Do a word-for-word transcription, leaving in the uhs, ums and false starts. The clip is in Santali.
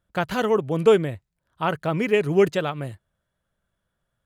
ᱠᱟᱛᱷᱟ ᱨᱚᱲ ᱵᱚᱱᱫᱚᱭ ᱢᱮ ᱟᱨ ᱠᱟᱹᱢᱤ ᱨᱮ ᱨᱩᱣᱟᱹᱲ ᱪᱟᱞᱟᱜ ᱢᱮ !